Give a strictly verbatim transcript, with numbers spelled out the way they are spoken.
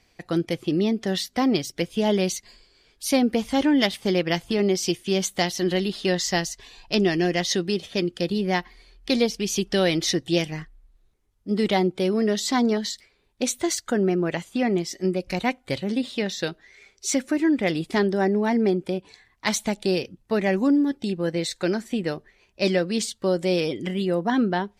acontecimientos tan especiales, se empezaron las celebraciones y fiestas religiosas en honor a su Virgen querida que les visitó en su tierra. Durante unos años, estas conmemoraciones de carácter religioso se fueron realizando anualmente hasta que, por algún motivo desconocido, el obispo de Riobamba